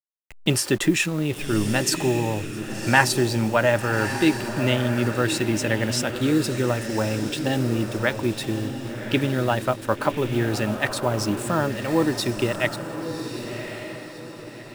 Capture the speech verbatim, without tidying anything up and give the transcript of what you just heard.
institutionally through med school, masters in whatever, big name universities that are going to suck years of your life away, which then lead directly to giving your life up for a couple of years in X Y Z firm in order to get X